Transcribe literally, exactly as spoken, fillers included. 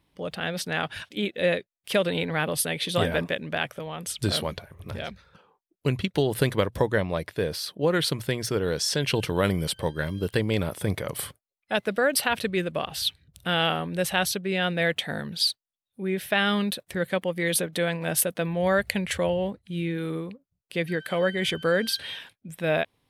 couple of times now. Eat, uh, killed and eaten rattlesnakes. She's only yeah. been bitten back the once. Just but, one time. Nice. Yeah. When people think about a program like this, what are some things that are essential to running this program that they may not think of? That the birds have to be the boss. Um, this has to be on their terms. We've found through a couple of years of doing this that the more control you give your coworkers, your birds, the